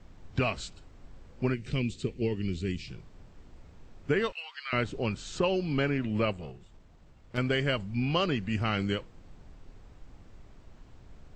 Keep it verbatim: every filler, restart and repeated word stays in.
dust when it comes to organization. They are organized on so many levels, and they have money behind their